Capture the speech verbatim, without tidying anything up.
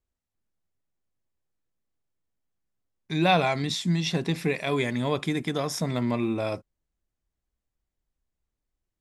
لا لا، مش مش هتفرق قوي يعني، هو كده كده اصلا لما